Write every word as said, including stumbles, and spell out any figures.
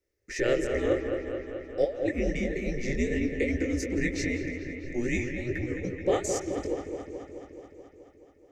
Sharada, all India engineering entrance परीक्षेत बरी rank मेळोवन पास जातलो.